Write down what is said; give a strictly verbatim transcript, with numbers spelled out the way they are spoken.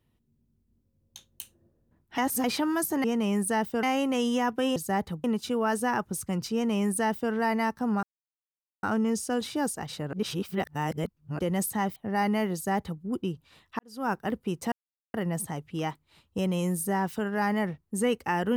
Hasashen masana yanayin zafin yanayi ya bayyana za ta bayyana cewa za a fuskanci yanayin zafin rana kan ma'aunin Celsius ashirin da shida da na safe. Ranar za ta buɗe har zuwa ƙarfe tara na safiya. Yanayin zafin ranar zai ƙaru